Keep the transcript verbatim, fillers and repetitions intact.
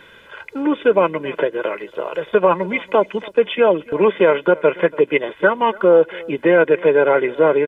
Nu se va numi federalizare, se va numi statut special. Rusia își dă perfect de bine seama că ideea de federalizare